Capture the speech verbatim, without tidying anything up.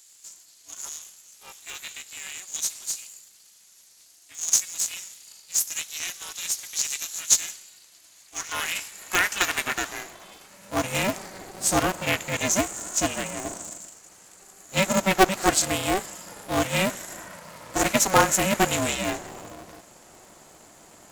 और क्या क्या लेके आए हैं वॉशिंग मशीन। ये वॉशिंग मशीन इस तरह की है, ना तो इसमें बिजली का खर्च है और ना ही करंट लगने का डर है, और ये सोलर प्लेट की वजह से चल रही है। एक रुपये का भी खर्च नहीं है और ये पूरे के सामान से ही बनी हुई है।